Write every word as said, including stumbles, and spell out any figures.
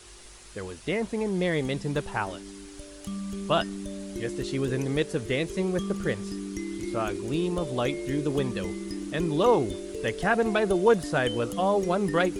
There was dancing and merriment in the palace. But, just as she was in the midst of dancing with the prince, she saw a gleam of light through the window, and lo! The cabin by the woodside was all one bright